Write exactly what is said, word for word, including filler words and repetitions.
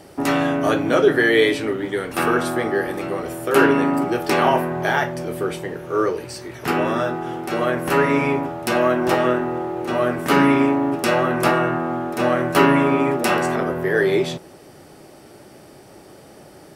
Another variation would be doing first finger and then going to third and then lifting off back to the first finger early. So you have one, one, three, one, one, one, three, one, one, one, three, one. It's kind of a variation.